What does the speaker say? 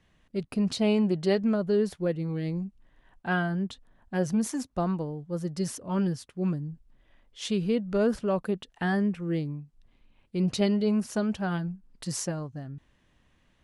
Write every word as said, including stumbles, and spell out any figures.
It contained the dead mother's wedding ring, and, as Missus Bumble was a dishonest woman, she hid both locket and ring, intending sometime to sell them.